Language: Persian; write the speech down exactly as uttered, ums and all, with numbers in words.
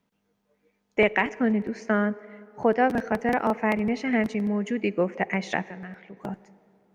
دقت کنید دوستان، خدا به خاطر آفرینش همچین موجودی گفته اشرف مخلوقات.